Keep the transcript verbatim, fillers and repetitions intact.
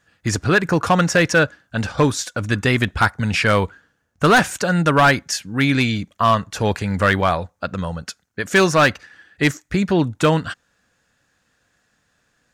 He's a political commentator and host of The David Pakman Show. The left and the right really aren't talking very well at the moment. It feels like if people don't